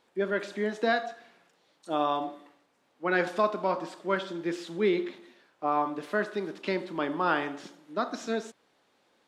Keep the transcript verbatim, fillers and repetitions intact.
You ever experienced that? Um, when I thought about this question this week, um, the first thing that came to my mind, not necessarily